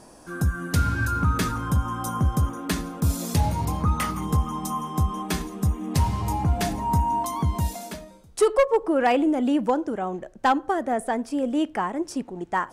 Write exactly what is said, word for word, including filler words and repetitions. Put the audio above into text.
ಚುಕ್ಕುಬುಕ್ಕು ರೈಲಿನಲ್ಲಿ ಒಂದು ರೌಂಡ್ ತಂಪಾದ ಸಂಚಿಯಲ್ಲಿ ಕಾರಂಜಿ ಕುಣಿತ.